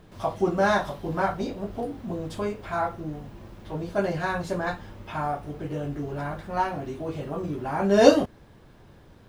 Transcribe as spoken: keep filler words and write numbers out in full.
ขอบคุณมากขอบคุณมากนี่ปุ๊บมึงช่วยพากูตรงนี้ก็ในห้างใช่ไหมพากูไปเดินดูร้านข้างล่างหน่อยดิกูเห็นว่ามีอยู่ร้านนึง